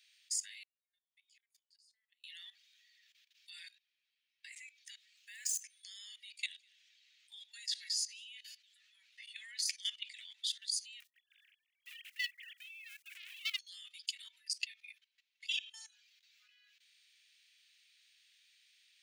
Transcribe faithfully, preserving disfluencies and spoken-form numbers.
side, be careful to serve it, you know? But I think the best love you can always receive, the more purest love you can always receive, the love you can always give you. People